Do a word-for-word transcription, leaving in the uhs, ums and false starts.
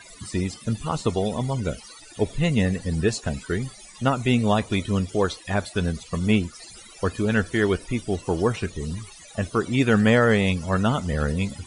sees impossible among us. Opinion in this country, not being likely to enforce abstinence from meats, or to interfere with people for worshiping, and for either marrying or not marrying